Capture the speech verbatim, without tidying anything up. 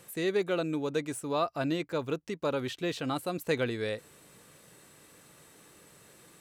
ಸೇವೆಗಳನ್ನು ಒದಗಿಸುವ ಅನೇಕ ವೃತ್ತಿಪರ ವಿಶ್ಲೇಷಣಾ ಸಂಸ್ಥೆಗಳಿವೆ.